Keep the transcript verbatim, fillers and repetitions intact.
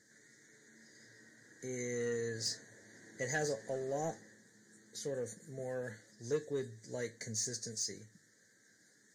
is it has a, a lot sort of more liquid-like consistency.